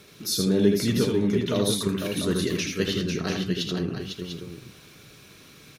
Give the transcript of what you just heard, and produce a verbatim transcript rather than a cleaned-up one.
Personelle Gliederung gibt Auskunft über die entsprechenden Einrichtungen.